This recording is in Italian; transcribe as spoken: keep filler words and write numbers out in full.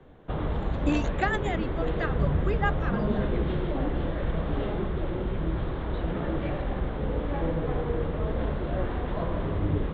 Il cane ha riportato qui la palla.